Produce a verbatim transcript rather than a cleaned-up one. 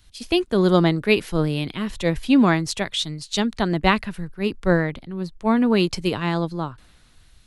She thanked the little men gratefully, and after a few more instructions, jumped on the back of her great bird and was borne away to the Isle of Loch.